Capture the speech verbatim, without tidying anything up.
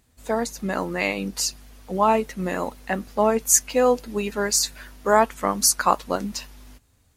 First mill named White Mill employed skilled weavers brought from Scotland.